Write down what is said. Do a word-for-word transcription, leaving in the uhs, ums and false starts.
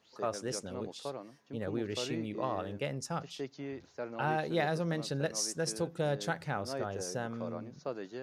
podcast listener, which you know we would assume you are, then get in touch. Uh, yeah, as I mentioned, let's let's talk uh, Trackhouse, guys. Um,